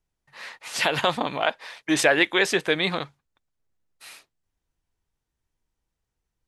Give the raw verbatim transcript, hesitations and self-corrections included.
Ya la mamá dice, ay, cuídese usted, mijo.